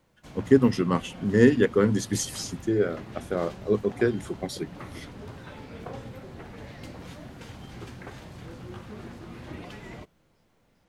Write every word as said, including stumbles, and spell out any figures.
OK, donc je marche, mais il y a quand même des spécificités à à faire au auxquelles il faut penser.